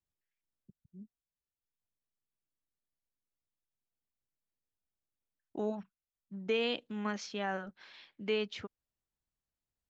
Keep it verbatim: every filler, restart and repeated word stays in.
Uf, demasiado. De hecho,